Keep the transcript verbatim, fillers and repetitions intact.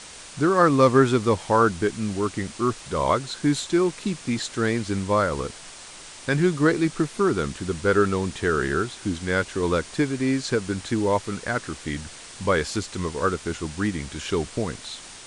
There are lovers of the hard-bitten working earth dogs who still keep these strains inviolate, and who greatly prefer them to the better-known terriers whose natural activities have been too often atrophied by a system of artificial breeding to show points.